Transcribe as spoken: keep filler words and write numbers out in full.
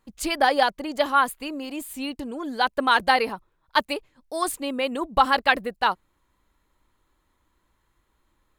ਪਿੱਛੇ ਦਾ ਯਾਤਰੀ ਜਹਾਜ਼ 'ਤੇ ਮੇਰੀ ਸੀਟ ਨੂੰ ਲੱਤ ਮਾਰਦਾ ਰਿਹਾ ਅਤੇ ਉਸ ਨੇ ਮੈਨੂੰ ਬਾਹਰ ਕੱਢ ਦਿੱਤਾ।